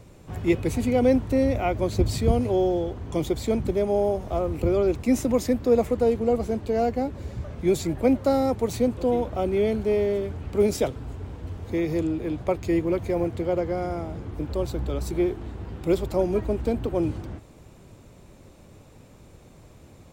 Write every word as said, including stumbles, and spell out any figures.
Y específicamente a Concepción o Concepción tenemos alrededor del quince por ciento de la flota vehicular va a ser entregada acá y un cincuenta por ciento a nivel de provincial, que es el, el parque vehicular que vamos a entregar acá en todo el sector. Así que por eso estamos muy contentos con